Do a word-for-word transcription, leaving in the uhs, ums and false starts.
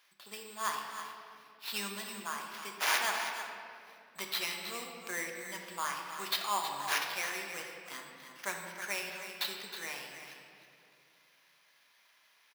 life, human life itself, the general burden of life which all must carry with them from the cradle to the grave.